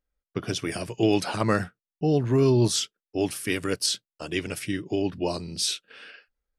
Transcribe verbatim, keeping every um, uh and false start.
because we have old hammer, old rules, old favourites, and even a few old ones.